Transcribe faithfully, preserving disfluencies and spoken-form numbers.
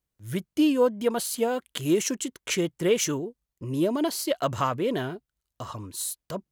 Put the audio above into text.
वित्तीयोद्यमस्य केषुचित् क्षेत्रेषु नियमनस्य अभावेन अहं स्तब्धः।